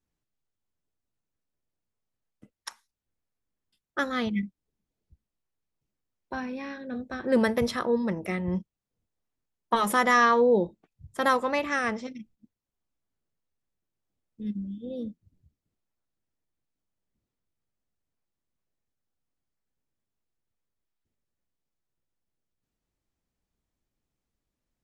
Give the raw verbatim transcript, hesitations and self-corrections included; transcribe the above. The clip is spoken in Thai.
อะไรนะปลาย่างน้ำปลาหรือมันเป็นชะอมเหมือนกันอ๋อซาเดาซาเดาก็ไม่ทานใช่ไหมอืม